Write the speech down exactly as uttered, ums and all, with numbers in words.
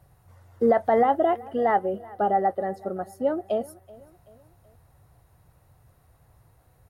La palabra clave para la transformación es